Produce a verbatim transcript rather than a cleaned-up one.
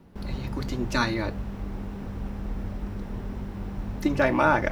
ไอ้เหี้ยกูจริงใจอะจริงใจมากอะ